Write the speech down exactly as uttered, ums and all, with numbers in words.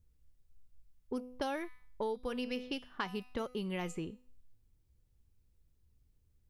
উত্তৰ ঔপনিৱেশিক সাহিত্য ইংৰাজী